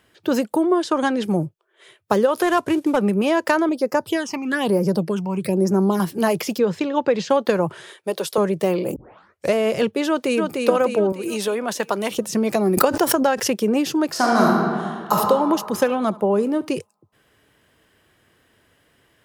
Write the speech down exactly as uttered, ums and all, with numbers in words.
του δικού μας οργανισμού. Παλιότερα, πριν την πανδημία, κάναμε και κάποια σεμινάρια για το πώς μπορεί κανείς να, μάθ, να εξοικειωθεί λίγο περισσότερο με το storytelling. Ε, ελπίζω ότι, ότι τώρα ότι, που ότι, η ζωή μας επανέρχεται σε μια κανονικότητα θα τα ξεκινήσουμε ξανά. Αυτό όμως που θέλω να πω είναι ότι